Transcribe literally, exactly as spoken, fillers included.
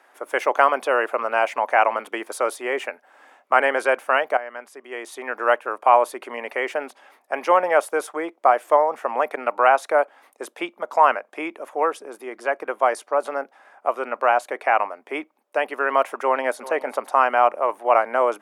Official commentary from the National Cattlemen's Beef Association. My name is Ed Frank. I am N C B A's Senior Director of Policy Communications, and joining us this week by phone from Lincoln, Nebraska is Pete McClymont. Pete, of course, is the Executive Vice President of the Nebraska Cattlemen. Pete, thank you very much for joining us and taking some time out of what I know is